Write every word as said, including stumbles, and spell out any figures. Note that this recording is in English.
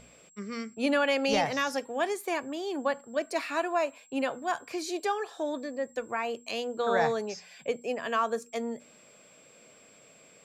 Mm-hmm. You know what I mean? Yes. And I was like, what does that mean? What, what, do, how do I, you know, well, cause you don't hold it at the right angle. Correct. And you, it, you know, and all this. And